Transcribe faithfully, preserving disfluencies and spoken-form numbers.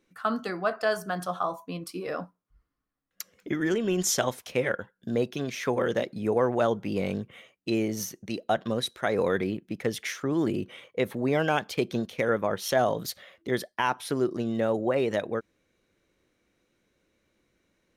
come through. What does mental health mean to you? It really means self-care, making sure that your well-being is the utmost priority because truly, if we are not taking care of ourselves, there's absolutely no way that we're